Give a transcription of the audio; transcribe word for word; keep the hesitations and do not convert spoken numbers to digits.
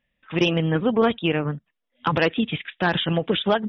временно заблокирован. Обратитесь к старшему по шлагбауму.